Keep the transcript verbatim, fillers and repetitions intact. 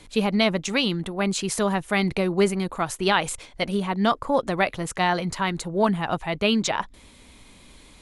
She had never dreamed, when she saw her friend go whizzing across the ice, that he had not caught the reckless girl in time to warn her of her danger.